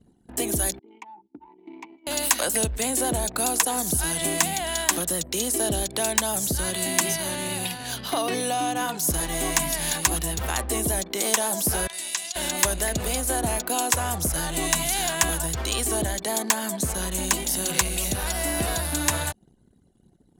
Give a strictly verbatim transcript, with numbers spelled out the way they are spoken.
Things like for the pains that I caused, I'm sorry. For the deeds that I done, I'm sorry. Oh Lord, I'm sorry. For the bad things I did, I'm sorry. For the pains that I caused, I'm sorry. For the deeds that I done, I'm sorry. sorry.